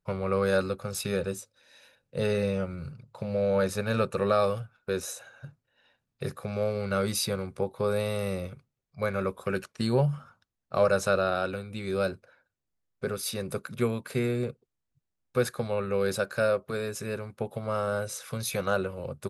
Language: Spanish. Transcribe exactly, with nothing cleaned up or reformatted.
como lo veas, lo consideres. Em, como es en el otro lado, pues es como una visión un poco de, bueno, lo colectivo abrazará a lo individual, pero siento que yo que, pues como lo ves acá, puede ser un poco más funcional, ¿o tú